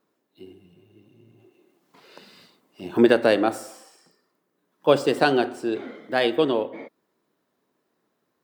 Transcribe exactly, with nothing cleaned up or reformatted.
えー、褒めたたえます。こうしてさんがつだいごの